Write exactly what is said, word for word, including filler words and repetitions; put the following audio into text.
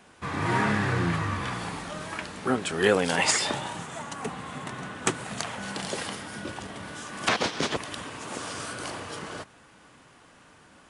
Runs really nice.